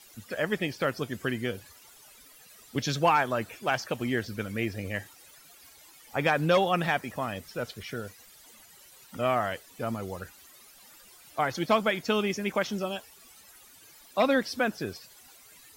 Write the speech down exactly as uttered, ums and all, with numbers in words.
everything starts looking pretty good. Which is why, like, last couple years have been amazing here. I got no unhappy clients, that's for sure. All right, got my water. All right, so we talked about utilities. Any questions on it? Other expenses.